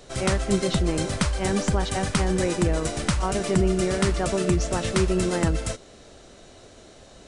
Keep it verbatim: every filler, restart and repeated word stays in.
air conditioning, A M slash F M radio, auto dimming mirror W slash reading lamp.